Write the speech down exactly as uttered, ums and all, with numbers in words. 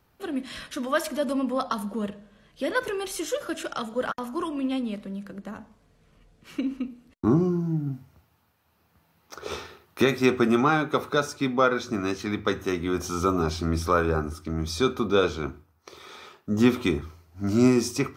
чтобы у вас всегда дома было Авгор. Я, например, сижу и хочу Авгор, а Авгора у меня нету никогда. Как я понимаю, кавказские барышни начали подтягиваться за нашими славянскими. Все туда же. Девки, не с тех